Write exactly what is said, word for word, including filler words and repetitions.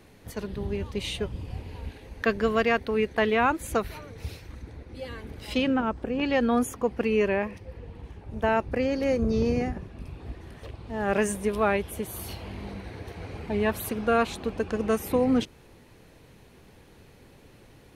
Дует еще. Как говорят у итальянцев, fino aprile non scoprire. До апреля не раздевайтесь. А я всегда что-то, когда солнышко.